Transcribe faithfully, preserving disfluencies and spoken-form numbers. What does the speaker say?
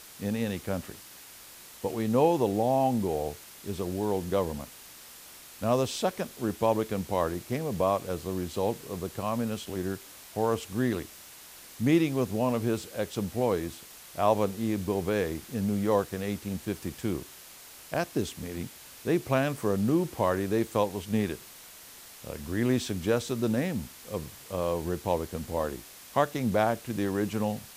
in any country. But we know the long goal is a world government. Now, the Second Republican Party came about as the result of the communist leader Horace Greeley meeting with one of his ex-employees, Alvin E. Beauvais, in New York in eighteen fifty-two. At this meeting, they planned for a new party they felt was needed. Uh, Greeley suggested the name of the uh, Republican Party, harking back to the original